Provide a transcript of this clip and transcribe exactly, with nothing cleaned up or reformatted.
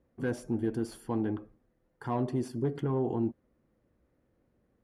Westen wird es von den Countys Wicklow und